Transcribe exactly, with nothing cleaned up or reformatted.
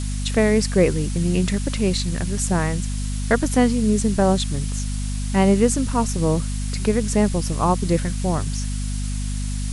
which varies greatly in the interpretation of the signs representing these embellishments, and it is impossible to give examples of all the different forms.